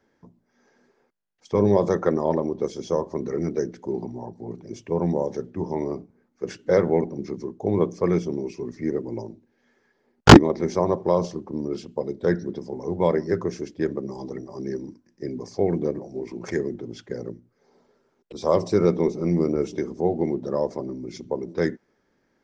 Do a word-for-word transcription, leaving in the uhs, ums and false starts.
Stormwaterkanale moet as 'n saak van dringendheid skoongemaak word en stormwatertoegange versper word om te voorkom dat vullis in ons riviere beland. Die Matlosana plaaslike munisipaliteit moet 'n volhoubare ekosisteembenadering aanneem en bevorder om ons omgewing te beskerm. Dit is hartseer dat ons inwoners die gevolge moet dra van 'n munisipaliteit